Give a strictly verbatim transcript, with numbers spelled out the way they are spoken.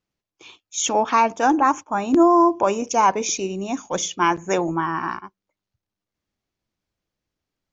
شوهرجان رفت پایین و با یه جعبه شیرینی خوشمزه اومد.